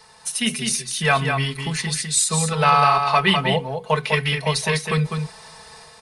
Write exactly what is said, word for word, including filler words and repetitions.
scitis kiam vi kuŝis sur la pavimo, por ke vi poste kun